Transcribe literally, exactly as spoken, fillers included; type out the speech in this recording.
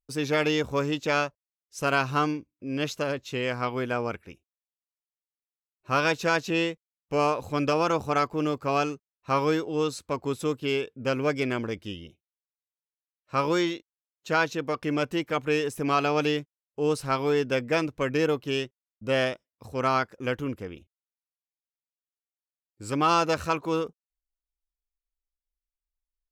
پسې ژاړي خو هیچا سره هم نشته چې هغوی له ورکړي. هغه چا چې په خوندورو خوراکونو کول، هغوی اوس په کوڅو کې د لوږې نه مړه کېږي. هغوی چا چې په قیمتي کپړې استعمالولې، اوس هغوی د ګند په ډیرو کې د خوراک لټون کوي. زما د خلکو